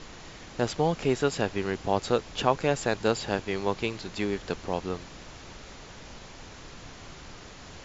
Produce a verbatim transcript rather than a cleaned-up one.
As more cases have been reported, childcare centres have been working to deal with the problem.